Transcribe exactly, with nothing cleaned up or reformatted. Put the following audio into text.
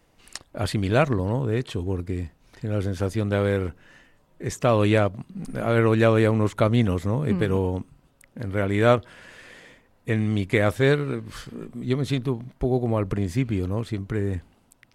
asimilarlo, ¿no? De hecho, porque tiene la sensación de haber estado ya, haber hollado ya unos caminos, ¿no? Mm. Pero en realidad, en mi quehacer, yo me siento un poco como al principio, ¿no? Siempre